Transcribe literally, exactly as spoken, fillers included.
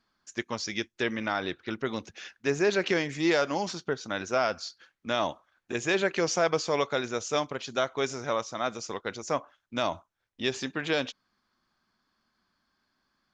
de conseguir terminar ali, porque ele pergunta: deseja que eu envie anúncios personalizados? Não. Deseja que eu saiba a sua localização para te dar coisas relacionadas à sua localização? Não. E assim por diante.